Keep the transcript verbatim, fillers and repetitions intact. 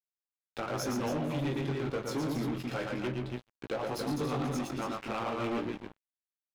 Da es enorm viele Interpretationsmöglichkeiten gibt, bedarf es unserer Ansicht nach klarer Regeln.